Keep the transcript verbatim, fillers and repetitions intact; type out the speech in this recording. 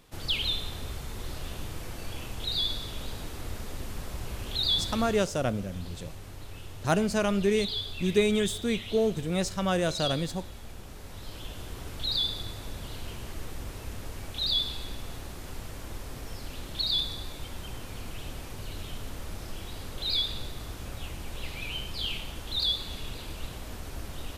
사마리아 사람이라는 거죠. 다른 사람들이 유대인일 수도 있고 그 중에 사마리아 사람이 석